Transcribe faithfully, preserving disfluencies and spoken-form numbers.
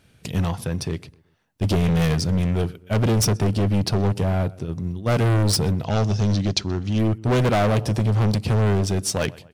inauthentic the game is. I mean, the evidence that they give you to look at, the letters and all the things you get to review. The way that I like to think of Hunt a Killer is it's like